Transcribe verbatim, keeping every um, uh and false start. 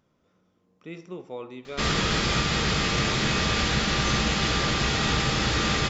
Please look for Livia.